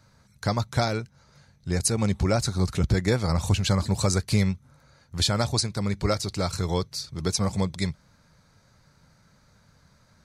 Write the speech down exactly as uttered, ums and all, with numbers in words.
כמה קל לייצר מניפולציה כזאת כלפי גבר. אנחנו חושבים שאנחנו חזקים, ושאנחנו עושים את המניפולציות לאחרות, ובעצם אנחנו מאוד פגיעים.